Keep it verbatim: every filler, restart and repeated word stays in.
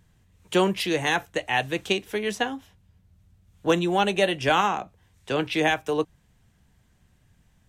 Don't you have to advocate for yourself? When you want to get a job, don't you have to look